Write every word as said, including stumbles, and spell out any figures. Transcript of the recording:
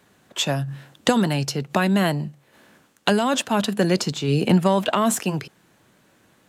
dominated by men. A large part of the liturgy involved asking people